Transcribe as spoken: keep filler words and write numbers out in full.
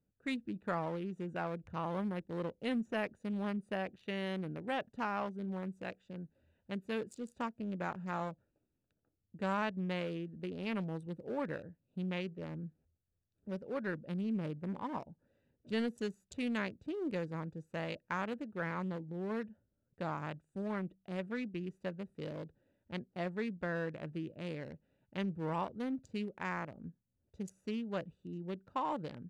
creepy crawlies, as I would call them, like the little insects in one section and the reptiles in one section. And so it's just talking about how God made the animals with order. He made them with order, and he made them all. Genesis two nineteen goes on to say, out of the ground the Lord God formed every beast of the field and every bird of the air, and brought them to Adam to see what he would call them.